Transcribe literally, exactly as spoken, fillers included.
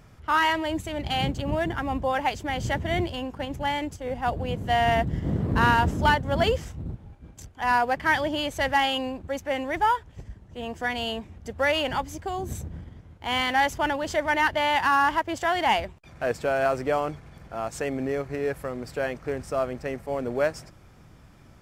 Hi, I'm Lindsay Anne Jimwood. I'm on board H M A S Shepparton in Queensland to help with the uh, flood relief. Uh, we're currently here surveying Brisbane River, looking for any debris and obstacles. And I just want to wish everyone out there uh, Happy Australia Day. Hey Australia, how's it going? Uh, Seaman Neil here from Australian Clearance Diving Team four in the West.